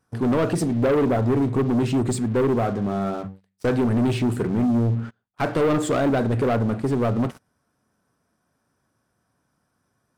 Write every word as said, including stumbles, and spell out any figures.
وان هو كسب الدوري بعد يورجن كلوب مشي، وكسب الدوري بعد ما ساديو ماني مشي وفيرمينيو، حتى هو نفسه قال بعد ما كده بعد ما كسب بعد ما